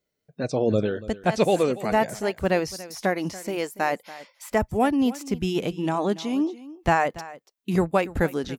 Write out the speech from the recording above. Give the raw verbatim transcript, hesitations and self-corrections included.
That's a whole other. But that's, that's a whole other podcast. That's like what I was starting to say is that step one needs to be acknowledging that your white privilege